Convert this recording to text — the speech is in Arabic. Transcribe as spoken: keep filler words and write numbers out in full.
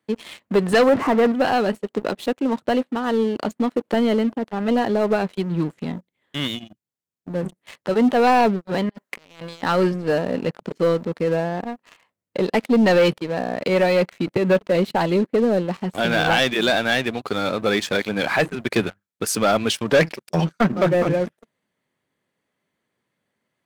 بتزوّد حاجات بقى بس بتبقى بشكل مختلف مع الأصناف التانية اللي أنت هتعملها، اللي هو بقى في ضيوف يعني. إمم، إمم. بس. طَب أنت بقى بما إنّك يعني عاوز الاقتصاد وكده، الأكل النباتي بقى إيه رأيك فيه؟ تقدر تعيش عليه وكده والّا حاسس أنا إنه لأ؟ عادي، لأ أنا عادي ممكن أقدر أعيش على الأكل النباتي، حاسس بكده، بس بقى مش متأكد طبعًا. ما جرّبت.